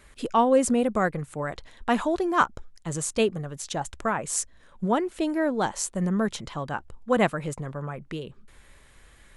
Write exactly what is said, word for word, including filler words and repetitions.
He always made a bargain for it by holding up, as a statement of its just price, one finger less than the merchant held up, whatever his number might be.